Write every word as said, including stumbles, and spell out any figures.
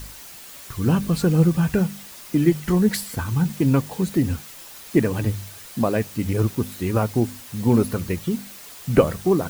ठुला पसलहरूबाट इलेक्ट्रोनिक्स सामान किन्न खोज्दिनँ, किनभने मलाई तिनीहरूको सेवाको गुणस्तरदेखि डर पो लाग्छ।